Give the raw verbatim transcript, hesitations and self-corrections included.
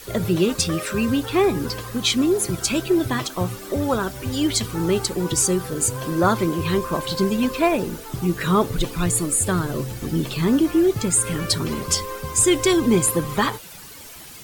a V A T-free weekend, which means we've taken the V A T off all our beautiful made-to-order sofas, lovingly handcrafted in the U K. You can't put a price on style, but we can give you a discount on it. So don't miss the V A T